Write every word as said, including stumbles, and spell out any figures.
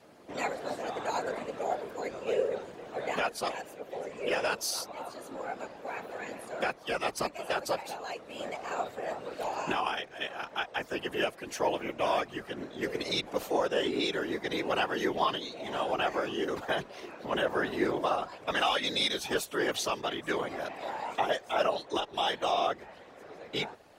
never supposed to let the dog open the door before you, or down that's the steps before you. Yeah, that's... It's just more of a preference. Or that, yeah, that's up, that's up to... like being the alpha of the dog. No, I, I I think if you have control of your dog, you can you can eat before they eat, or you can eat whenever you want to eat, you know, whenever you, whenever you, uh, I mean, all you need is history of somebody doing it. I, I don't let my dog eat